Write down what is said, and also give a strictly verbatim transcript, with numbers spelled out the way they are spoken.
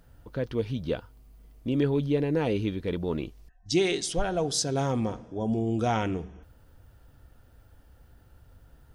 wakati wa hija. Nimehojiana naye hivi karibuni. Je, swala la usalama wa muungano